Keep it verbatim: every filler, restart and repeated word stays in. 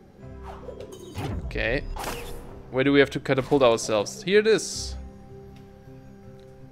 Okay. Where do we have to catapult ourselves? Here it is.